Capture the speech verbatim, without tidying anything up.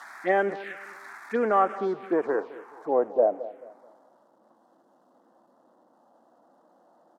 And do not be bitter toward them.